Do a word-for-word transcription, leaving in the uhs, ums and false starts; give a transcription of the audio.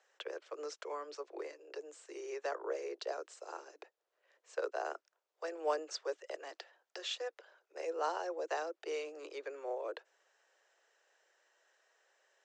dread from the storms of wind and sea that rage outside, so that, when once within it, the ship may lie without being even moored.